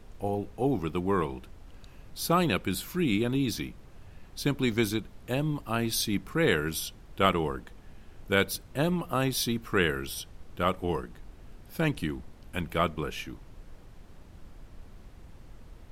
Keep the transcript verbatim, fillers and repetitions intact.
all over the world. Sign up is free and easy. Simply visit M I C prayers dot org. That's M I C prayers dot org. Thank you, and God bless you.